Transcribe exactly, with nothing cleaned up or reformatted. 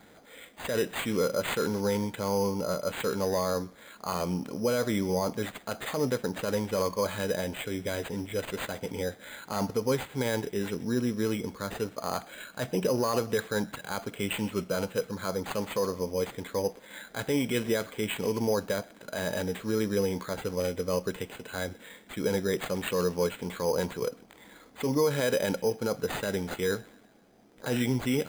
set it to a, a certain ringtone, a, a certain alarm, um, whatever you want. There's a ton of different settings that I'll go ahead and show you guys in just a second here. Um, but the voice command is really, really impressive. Uh, I think a lot of different applications would benefit from having some sort of a voice control. I think it gives the application a little more depth, and it's really, really impressive when a developer takes the time to integrate some sort of voice control into it. So we'll go ahead and open up the settings here. As you can see,